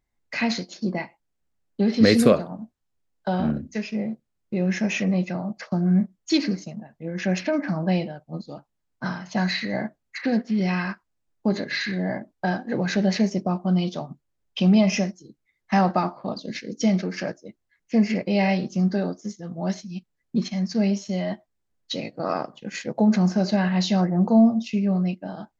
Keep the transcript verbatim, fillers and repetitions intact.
开始替代，尤其是那种呃、嗯、就是比如说是那种纯技术性的，比如说生成类的工作啊，像是设计啊，或者是呃我说的设计包括那种平面设计，还有包括就是建筑设计，甚至 A I 已经都有自己的模型。以前做一些这个就是工程测算还需要人工去用那个